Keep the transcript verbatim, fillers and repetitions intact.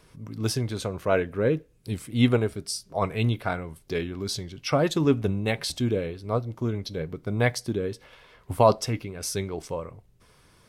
listening to this on Friday, great. If even if it's on any kind of day you're listening to, try to live the next two days, not including today, but the next two days without taking a single photo.